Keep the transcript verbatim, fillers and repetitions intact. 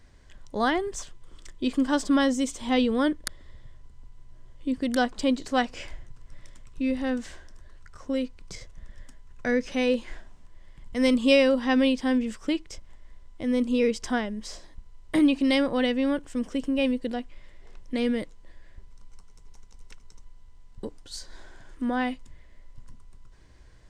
lines. You can customize this to how you want. You could like change it to like you have clicked OK, and then here how many times you've clicked, and then here is times, and you can name it whatever you want. From clicking game you could like name it oops my